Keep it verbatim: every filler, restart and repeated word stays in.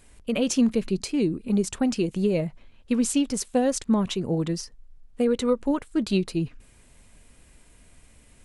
In eighteen fifty-two, in his twentieth year, he received his first marching orders. They were to report for duty.